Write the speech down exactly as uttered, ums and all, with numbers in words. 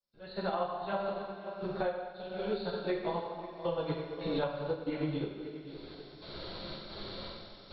Mesela altıncı haftada kaybedeceğini görüyorsak direkt altıncı haftada geçtiğinci haftada diyebiliyor.